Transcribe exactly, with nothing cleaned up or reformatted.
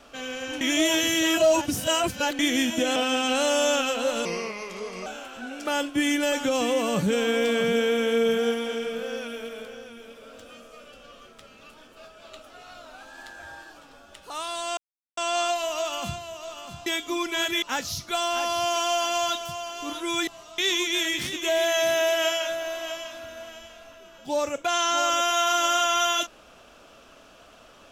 فنیدم من بی نگاهه یه گونری اشکات روی ریخته غربت